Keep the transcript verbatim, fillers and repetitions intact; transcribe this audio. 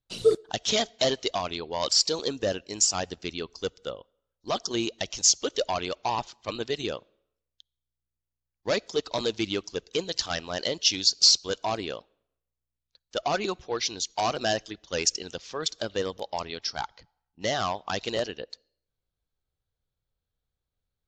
I can't edit the audio while it's still embedded inside the video clip though. Luckily, I can split the audio off from the video. Right-click on the video clip in the timeline and choose Split Audio. The audio portion is automatically placed into the first available audio track. Now I can edit it.